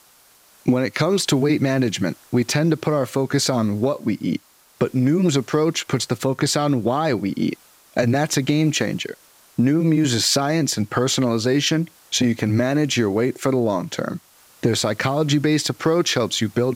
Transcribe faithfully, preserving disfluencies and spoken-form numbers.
When it comes to weight management, we tend to put our focus on what we eat, but Noom's approach puts the focus on why we eat, and that's a game changer. Noom uses science and personalization so you can manage your weight for the long term. Their psychology-based approach helps you build